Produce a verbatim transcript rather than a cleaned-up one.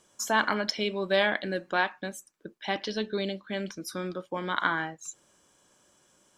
Sat on the table there in the blackness with patches of green and crimson swimming before my eyes.